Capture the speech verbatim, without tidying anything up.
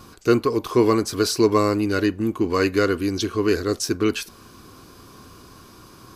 Tento odchovanec veslování na rybníku Vajgar v Jindřichově Hradci byl čtyři